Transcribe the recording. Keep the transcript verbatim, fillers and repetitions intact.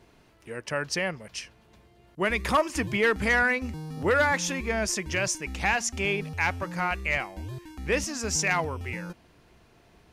you're a turd sandwich. When it comes to beer pairing, we're actually going to suggest the Cascade Apricot Ale. This is a sour beer.